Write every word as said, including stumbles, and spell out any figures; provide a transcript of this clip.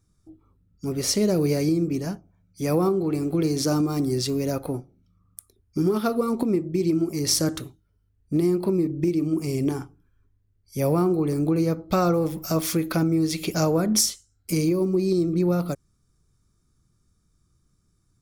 Mu biseera we yayimbira yawangula engule ez'amaanyi eziwerako. Mu mwaka gwa nkumi bbiri mu esatu n'enkumi bbiri mu ena yawangula engule ya Pearl of Africa Music Awards ey'omuyimbi wa